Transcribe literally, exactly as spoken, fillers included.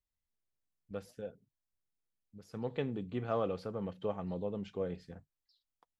بس بس ممكن بتجيب هوا لو سابها مفتوحة، الموضوع ده مش كويس يعني.